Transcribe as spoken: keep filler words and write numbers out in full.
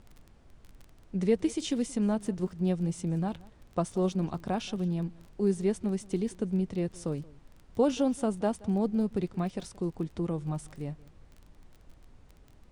две тысячи восемнадцать двухдневный семинар по сложным окрашиваниям у известного стилиста Дмитрия Цой. Позже он создаст модную парикмахерскую культуру в Москве.